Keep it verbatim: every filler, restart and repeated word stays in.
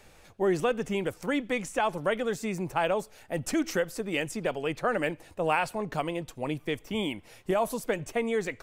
where he's led the team to three Big South regular season titles and two trips to the N C double A tournament, the last one coming in twenty fifteen. He also spent ten years at